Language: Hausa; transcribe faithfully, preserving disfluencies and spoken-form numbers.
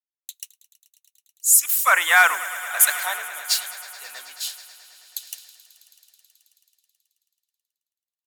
Siffar yaro a tsakanin mace da namiji.